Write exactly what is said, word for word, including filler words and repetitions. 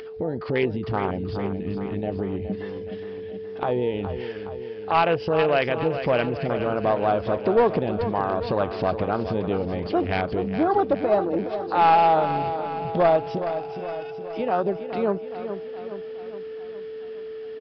we're in crazy times in, in, in every, I mean, honestly, like, at this point, I'm just kind of going about life, like, the world could end tomorrow, so, like, fuck it, I'm just going to do what makes me happy. You're with the family. Um, but, you know, they're, you know,